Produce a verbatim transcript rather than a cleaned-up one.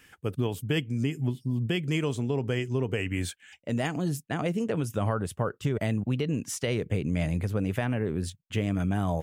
but those big, big needles and little ba- little babies. And that was, now I think that was the hardest part too. And we didn't stay at Peyton Manning because when they found out it was J M M L,